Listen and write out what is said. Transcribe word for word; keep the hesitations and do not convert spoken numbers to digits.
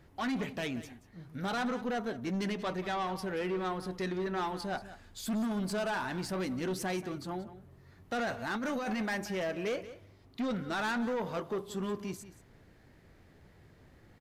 अनि भेटाइन्छ। नराम्रो कुरा त दिनदिनै पत्रिकामा आउँछ, रेडियोमा आउँछ, टेलिभिजनमा आउँछ, सुन्नुहुन्छ र हामी सबै निरुत्साहित हुन्छौँ। तर राम्रो गर्ने मान्छेहरूले त्यो नराम्रोहरूको चुनौती